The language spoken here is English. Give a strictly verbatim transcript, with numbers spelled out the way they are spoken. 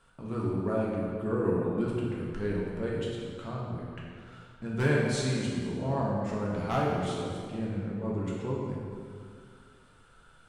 A little ragged girl lifted her pale face to the convict, and then, seized with alarm, tried to hide herself again in her mother's clothing.